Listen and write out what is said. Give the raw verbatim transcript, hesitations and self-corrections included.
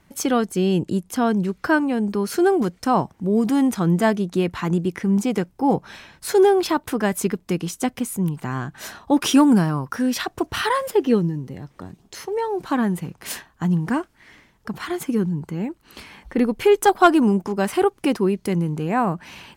치러진 이천육 학년도 수능부터 모든 전자기기에 반입이 금지됐고 수능 샤프가 지급되기 시작했습니다. 어, 기억나요. 그 샤프 파란색이었는데 약간 투명 파란색 아닌가? 약간 파란색이었는데. 그리고 필적 확인 문구가 새롭게 도입됐는데요.